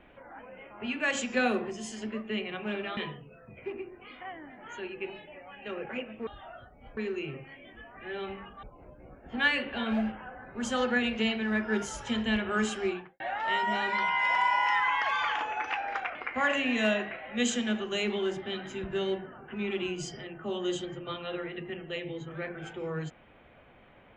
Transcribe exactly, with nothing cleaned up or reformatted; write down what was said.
But you guys should go, because this is a good thing, and I'm going to announce it. So you can know it right before you leave. And, um, tonight, um, we're celebrating Damon Records' tenth anniversary, and um, part of the uh, mission of the label has been to build communities and coalitions among other independent labels and record stores.